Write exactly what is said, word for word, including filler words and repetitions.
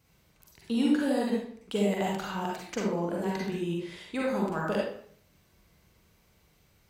you could get Epcot to roll, and that could be your homework, but